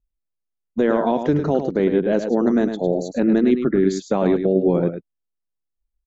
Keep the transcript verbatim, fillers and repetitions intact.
They are often cultivated as ornamentals and many produce valuable wood.